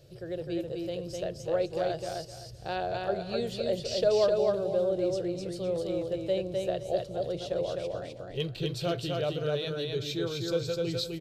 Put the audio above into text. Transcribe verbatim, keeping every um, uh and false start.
are going to be the things that break us, uh, are usually and show our vulnerabilities are usually the things that ultimately show our strength. In Kentucky, Governor Andy Beshear says at least